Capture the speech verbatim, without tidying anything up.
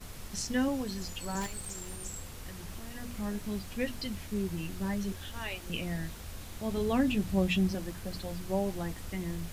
The snow was as dry as new, and the finer particles drifted freely, rising high in the air, while the larger portions of the crystals rolled like sand.